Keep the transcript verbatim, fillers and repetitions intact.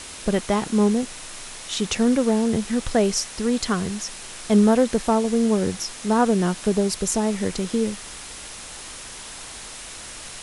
But at that moment she turned around in her place three times and muttered the following words, loud enough for those beside her to hear.